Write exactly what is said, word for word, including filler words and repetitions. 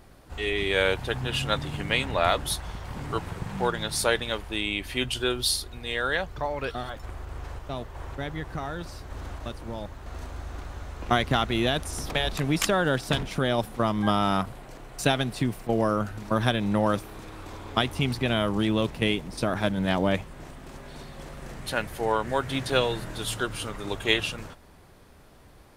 a uh, technician at the Humane Labs reporting a sighting of the fugitives in the area. Called it. All right. So grab your cars. Let's roll. All right, copy. That's matching. We started our scent trail from uh, seven two four. We're heading north. My team's gonna relocate and start heading that way. ten four. More detailed description of the location.